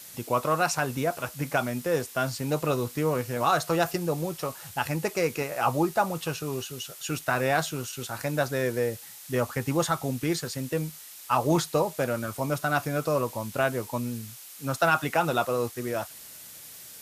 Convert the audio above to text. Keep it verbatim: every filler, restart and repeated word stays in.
veinticuatro horas al día prácticamente están siendo productivos. Dice, wow, estoy haciendo mucho. La gente que, que abulta mucho sus, sus, sus tareas, sus, sus agendas de, de, de objetivos a cumplir, se sienten a gusto, pero en el fondo están haciendo todo lo contrario, con, no están aplicando la productividad.